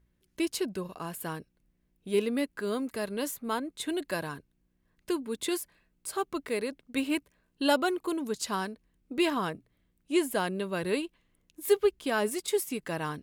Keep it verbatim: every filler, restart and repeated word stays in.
تہ دۄہ آسان ییٚلہ مےٚ کٲم کرنس من چھُنہٕ کران تہٕ بہٕ چھُس ژھۄپہٕ کٔرتھ بہتھ لبن کُن وٕچھان بیہان یہ زاننہٕ ورٲے ز بہٕ کیازِ چھُس یہ کران۔